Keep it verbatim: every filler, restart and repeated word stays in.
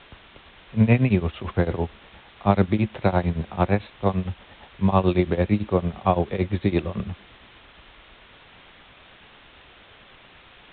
Neniu suferu arbitrain areston, malliberigon aŭ ekzilon.